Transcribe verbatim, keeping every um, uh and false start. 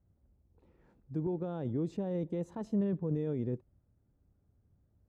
누고가 요시야에게 사신을 보내어 이르되